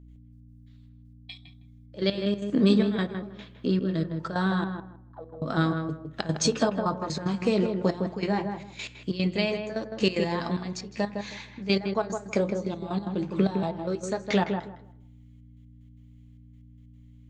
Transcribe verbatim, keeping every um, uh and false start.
Él es millonario y bueno, él busca a, a chicas o a personas que lo puedan cuidar. Y entre esto queda una chica de la cual creo que se llamaba en la película Loisa Clark.